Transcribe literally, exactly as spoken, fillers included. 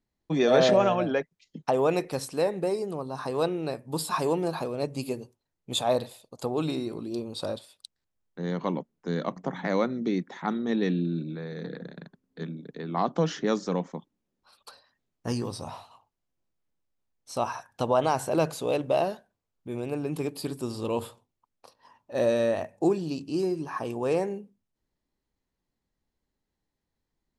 يا باشا وانا اقول آه لك. حيوان الكسلان باين، ولا حيوان، بص حيوان من الحيوانات دي كده. مش عارف، طب قولي قولي ايه، مش عارف. آه، غلط. آه، اكتر حيوان بيتحمل ال... ال- العطش هي الزرافة. ايوه صح. صح، طب انا هسألك سؤال بقى، بما ان اللي انت جبت سيرة الزرافة. آه قول لي ايه الحيوان